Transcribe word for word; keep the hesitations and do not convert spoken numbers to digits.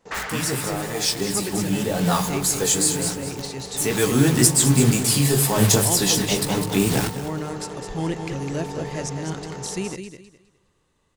Diese Frage stellt sich wohl jeder Nachwuchsregisseur. Sehr berührend ist zudem die tiefe Freundschaft zwischen Ed und Bela.